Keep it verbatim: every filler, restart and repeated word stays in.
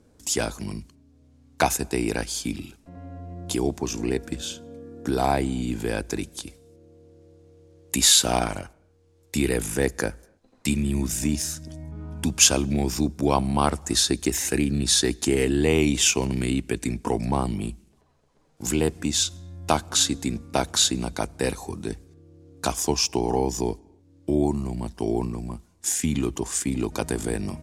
φτιάχνουν, κάθεται η Ραχήλ και όπως βλέπεις πλάι η Βεατρίκη. Τη Σάρα, τη Ρεβέκα, την Ιουδίθ, του ψαλμοδού που αμάρτησε και θρήνησε και ελέησον με είπε την προμάμη, βλέπεις τάξη την τάξη να κατέρχονται, καθώς το Ρόδο όνομα το όνομα, φύλλο το φύλλο κατεβαίνω.